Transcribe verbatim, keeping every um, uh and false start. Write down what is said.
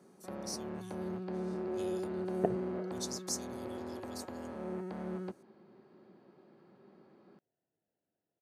from a certain angle, um, which is upsetting.